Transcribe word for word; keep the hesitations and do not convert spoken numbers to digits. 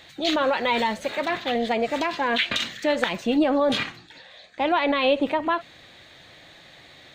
Nhưng mà loại này là sẽ các bác dành cho các bác uh, chơi giải trí nhiều hơn. Cái loại này thì các bác